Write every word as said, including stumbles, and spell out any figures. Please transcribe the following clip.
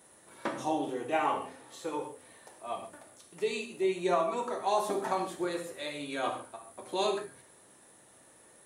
holder down. So uh, the, the uh, milker also comes with a, uh, a plug